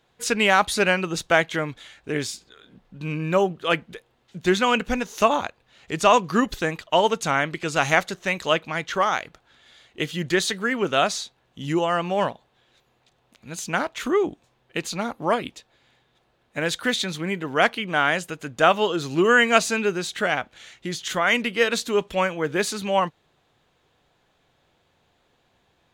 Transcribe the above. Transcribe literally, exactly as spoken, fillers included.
It's in the opposite end of the spectrum. There's no like, there's no independent thought. It's all groupthink all the time because I have to think like my tribe. If you disagree with us, you are immoral. And it's not true. It's not right. And as Christians, we need to recognize that the devil is luring us into this trap. He's trying to get us to a point where this is more important